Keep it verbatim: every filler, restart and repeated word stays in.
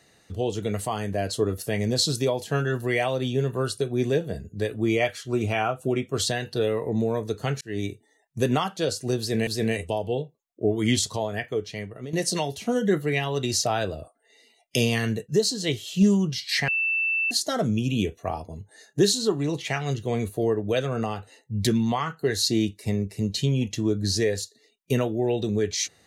polls are going to find that sort of thing. And this is the alternative reality universe that we live in, that we actually have forty percent or more of the country that not just lives in, in a bubble, or we used to call an echo chamber. I mean, it's an alternative reality silo. And this is a huge challenge. It's not a media problem. This is a real challenge going forward, whether or not democracy can continue to exist in a world in which